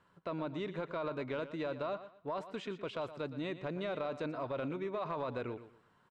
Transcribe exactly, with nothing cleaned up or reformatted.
ತಮ್ಮ ದೀರ್ಘಕಾಲದ ಗೆಳತಿಯಾದ ವಾಸ್ತುಶಿಲ್ಪಶಾಸ್ತ್ರಜ್ಞೆ ಧನ್ಯಾ ರಾಜನ್ ಅವರನ್ನು ವಿವಾಹವಾದರು.